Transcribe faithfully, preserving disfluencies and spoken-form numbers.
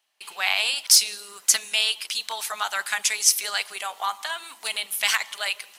way to to make people from other countries feel like we don't want them, when in fact, like,